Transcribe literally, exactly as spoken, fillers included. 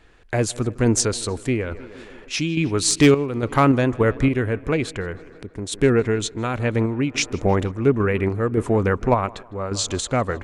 As for the Princess Sophia, she was still in the convent where Peter had placed her, the conspirators not having reached the point of liberating her before their plot was discovered.